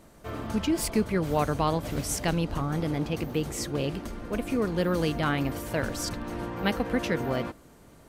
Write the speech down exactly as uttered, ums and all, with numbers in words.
Would you scoop your water bottle through a scummy pond and then take a big swig? What if you were literally dying of thirst? Michael Pritchard would.